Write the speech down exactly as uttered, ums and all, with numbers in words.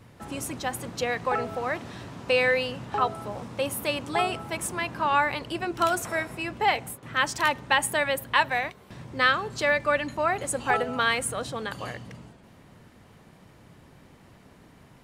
A few suggested Jarrett Gordon Ford. Very helpful. They stayed late, fixed my car, and even posed for a few pics. Hashtag best service ever. Now, Jarrett Gordon Ford is a part of my social network.